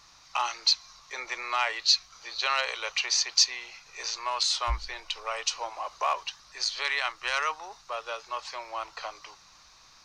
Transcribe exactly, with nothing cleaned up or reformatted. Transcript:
and in the night, the general electricity is not something to write home about. It's very unbearable, but there's nothing one can do.